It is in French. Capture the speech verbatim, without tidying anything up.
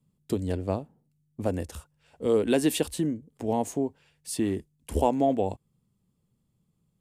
Tony Alva va naître. Euh, la Zephyr Team, pour info, c'est trois membres